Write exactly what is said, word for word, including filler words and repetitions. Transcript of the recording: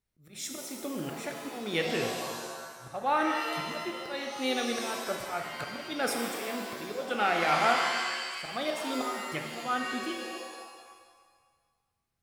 विश्वसितुं न शक्नोमि यत् भवान् किमपि प्रयत्नेन विना तथा कमपि न सूचयन् परियोजनायाः समयसीमां त्यक्तवान् इति।